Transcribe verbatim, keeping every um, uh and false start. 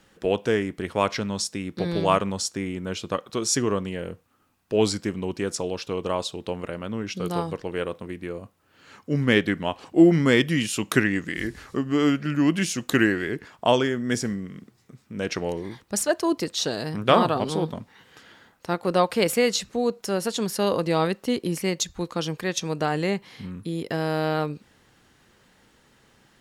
pote i prihvaćenosti i popularnosti, mm. nešto tako. To sigurno nije pozitivno utjecalo što je odrasao u tom vremenu i što je da. to vrlo vjerojatno vidio u medijima. U mediji su krivi, ljudi su krivi, ali mislim, nećemo... Pa sve to utječe. Da, naravno. Apsolutno. Tako da, ok, sljedeći put, sad ćemo se odjaviti i sljedeći put, kažem, krećemo dalje mm. i... Uh,